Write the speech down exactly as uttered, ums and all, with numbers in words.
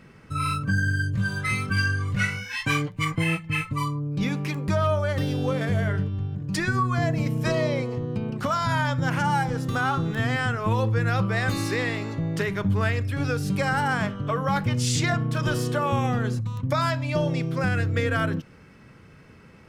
You can go anywhere, do anything, climb the highest mountain and open up and sing. Take a plane through the sky, a rocket ship to the stars, find the only planet made out of